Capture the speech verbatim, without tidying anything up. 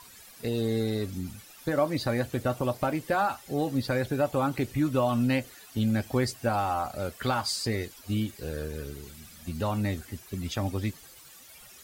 eh, però mi sarei aspettato la parità, o mi sarei aspettato anche più donne in questa eh, classe di, eh, di donne, diciamo così,